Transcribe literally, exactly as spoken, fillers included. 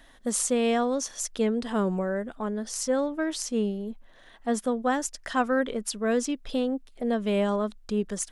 The sails skimmed homeward on a silver sea as the west covered its rosy pink in a veil of deepest